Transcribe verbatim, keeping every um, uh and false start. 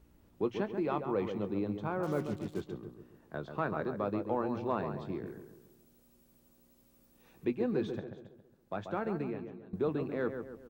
We'll check the operation of the entire emergency system, as highlighted by the orange lines here. Begin this test by starting the engine and building air